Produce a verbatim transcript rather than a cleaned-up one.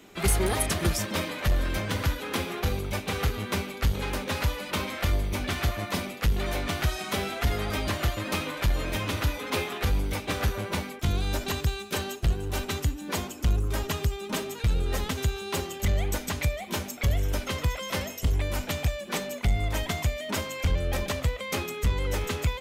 восемнадцать плюс.